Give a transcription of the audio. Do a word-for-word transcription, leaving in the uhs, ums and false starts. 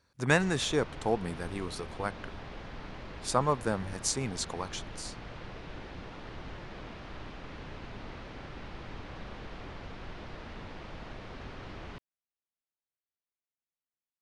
The men in the ship told me that he was a collector. Some of them had seen his collections.